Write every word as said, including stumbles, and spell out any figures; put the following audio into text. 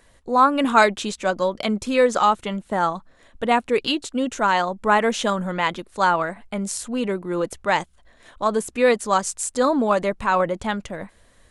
Long and hard she struggled, and tears often fell, but after each new trial, brighter shone her magic flower, and sweeter grew its breath, while the spirits lost still more their power to tempt her.